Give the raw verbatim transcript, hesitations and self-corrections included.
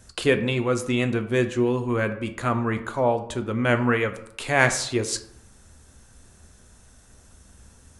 Kidney was the individual who had become recalled to the memory of Cassius